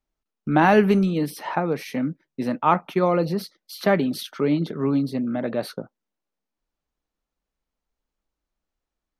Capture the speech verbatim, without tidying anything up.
Malvinius Haversham is an archaeologist studying strange ruins in Madagascar.